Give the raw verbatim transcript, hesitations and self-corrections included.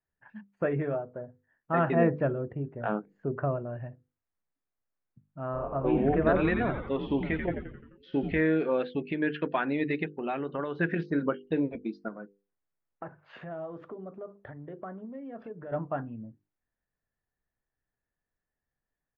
सही बात है। है हाँ कि है, नहीं? चलो ठीक है। हाँ। सूखा वाला है। आ, तो अभी वो इसके कर बाद। लेना, तो सूखे को, सूखे अ, सूखी मिर्च को पानी में देके फुला लो थोड़ा, उसे फिर सिलबट्टे में पीसना भाई। अच्छा, उसको मतलब ठंडे पानी में या फिर गर्म पानी में?